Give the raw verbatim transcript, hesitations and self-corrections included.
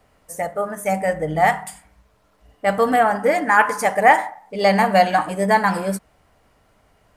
எப்பவுமே சேர்க்கறது இல்லை. எப்பவுமே வந்து நாட்டு சக்கரை இல்லைன்னா வெல்லம் இதுதான் நாங்கள் யூஸ்